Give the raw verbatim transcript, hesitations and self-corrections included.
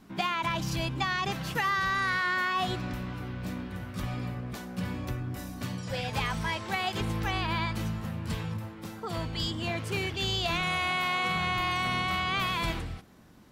that I should not have tried. Without my greatest friend, who'll be here to the